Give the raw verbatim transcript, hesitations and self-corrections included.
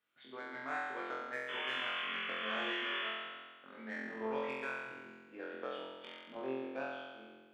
duerme más, puede tener problemas, enfermedades neurológicas y así pasó. No le digas